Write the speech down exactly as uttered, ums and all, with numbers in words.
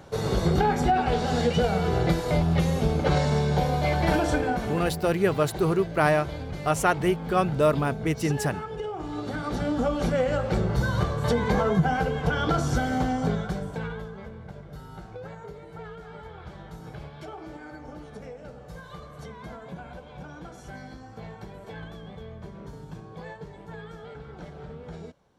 गुणस्तरीय वस्तुहरू प्राय असाध्यै कम दरमा बेचिन्छन्।